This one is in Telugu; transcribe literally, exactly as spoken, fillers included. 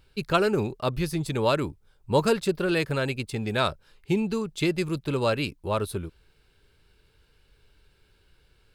ఈ కళను అభ్యసించినవారు మొఘల్ చిత్రలేఖనానికి చెందిన హిందూ చేతివృత్తులవారి వారసులు.